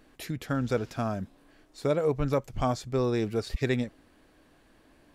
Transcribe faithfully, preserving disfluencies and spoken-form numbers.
two turns at a time. So that opens up the possibility of just hitting it